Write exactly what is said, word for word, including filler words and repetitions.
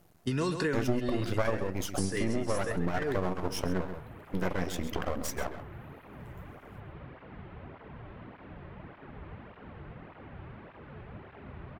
Inoltre ogni il livello discontinuo della comarca del Rosselló, del Racing Provincial.